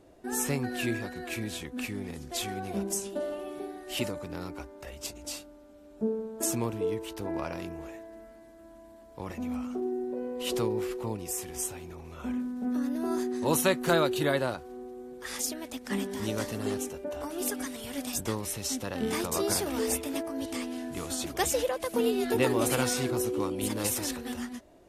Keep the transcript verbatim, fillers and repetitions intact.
せんきゅうひゃくきゅうじゅうきゅうねんじゅうにがつ、ひどく長かった一日。積もる雪と笑い声。俺には人を不幸にする才能がある。あのおせっかいは嫌いだ。初めて枯れた苦手なやつだった。大晦日の夜でした。どう接したらいいかわからない。第一印象は捨て猫みたい。両親昔拾った子に似てたんです。でも新しい家族はみんな優しかった。